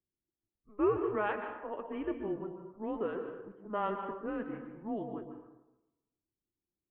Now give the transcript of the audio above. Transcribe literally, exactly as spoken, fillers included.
Both racks are available with rollers which allows the birdie to roll with.